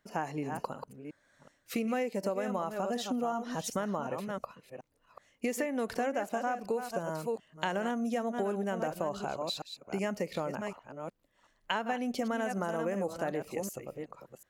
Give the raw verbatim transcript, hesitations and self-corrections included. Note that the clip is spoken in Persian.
تحلیل میکنم. فیلم‌های کتابای موفقشون رو هم حتما معرفی میکنم. یه سری نکته رو دفعه قبل گفتم، الانم میگم و قول میدم دفعه آخر باشه. دیگه هم تکرار نکنم. اول این که من از منابع مختلفی استفاده میکنم.